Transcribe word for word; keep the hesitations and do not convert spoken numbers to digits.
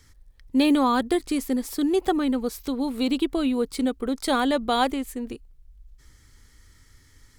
నేను ఆర్డర్ చేసిన సున్నితమైన వస్తువు విరిగిపోయి వచ్చినప్పుడు చాలా బాధేసింది.